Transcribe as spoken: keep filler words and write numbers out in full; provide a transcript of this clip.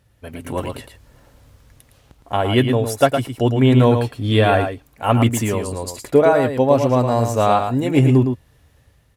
vytvoriť. A jednou z takých podmienok je aj ambicióznosť, ktorá je považovaná za nevyhnutnú